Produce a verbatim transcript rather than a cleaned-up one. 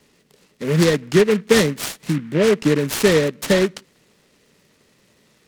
And when he had given thanks, he broke it and said, "Take,